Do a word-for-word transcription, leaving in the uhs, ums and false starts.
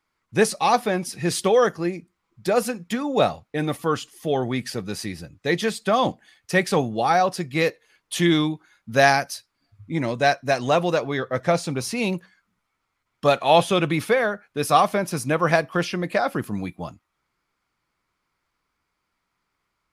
this offense historically doesn't do well in the first four weeks of the season. They just don't. It takes a while to get to that, you know, that, that level that we're accustomed to seeing. But also, to be fair, this offense has never had Christian McCaffrey from week one.